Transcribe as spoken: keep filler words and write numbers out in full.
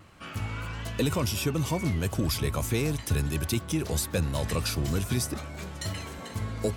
Eller kanskje København med koselige kaféer, trendy butikker og spennende attraksjoner frister?